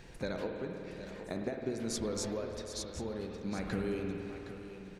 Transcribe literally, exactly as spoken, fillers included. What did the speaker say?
that I opened, and that business was what supported my career in